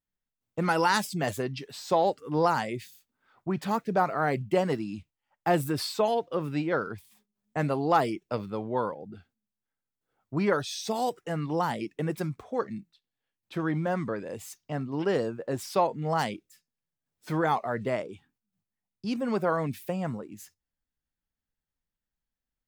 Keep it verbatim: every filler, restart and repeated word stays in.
In my last message, Salt Life, we talked about our identity as the salt of the earth and the light of the world. We are salt and light, and it's important to remember this and live as salt and light throughout our day, even with our own families.